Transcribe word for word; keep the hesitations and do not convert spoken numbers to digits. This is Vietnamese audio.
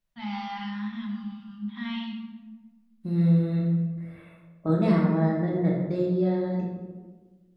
là hằng hai. Ừm, bữa nào à, lên lịch đi, à,